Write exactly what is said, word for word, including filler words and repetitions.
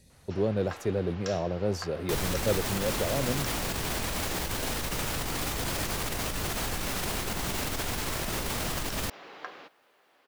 عدوان الاحتلال المئة على غزة هي بمثابة مئة عام